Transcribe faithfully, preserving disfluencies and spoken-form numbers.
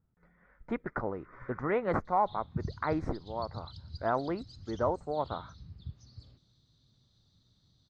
Typically, the drink is topped up with iced water, rarely without water.